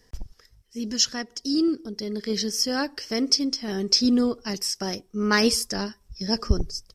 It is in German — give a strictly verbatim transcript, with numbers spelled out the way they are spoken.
Sie beschreibt ihn und den Regisseur Quentin Tarantino als zwei „Meister“ ihrer Kunst.